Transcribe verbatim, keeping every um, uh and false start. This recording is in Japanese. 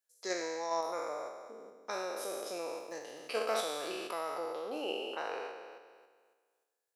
っていうのは、あのその何教科書の一課ごとにある